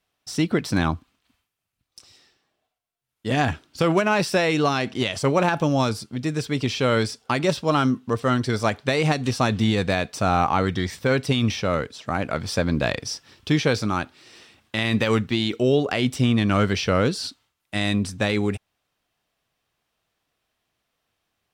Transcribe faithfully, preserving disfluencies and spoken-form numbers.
secrets now. Yeah. So when I say like, yeah, so what happened was we did this week of shows. I guess what I'm referring to is like they had this idea that uh, I would do thirteen shows, right, over seven days, two shows a night. And they would be all eighteen and over shows. And they would